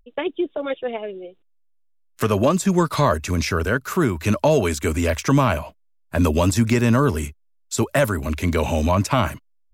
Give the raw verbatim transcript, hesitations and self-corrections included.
Thank you so much for having me. For the ones who work hard to ensure their crew can always go the extra mile, and the ones who get in early so everyone can go home on time,